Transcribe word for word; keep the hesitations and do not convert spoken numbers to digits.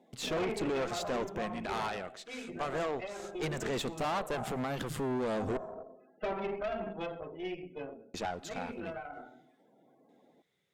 niet zo teleurgesteld ben in Ajax, maar wel in het resultaat en voor mijn gevoel uh, is uitschakelen.